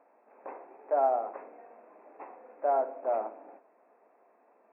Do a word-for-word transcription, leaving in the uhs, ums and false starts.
ta ta ta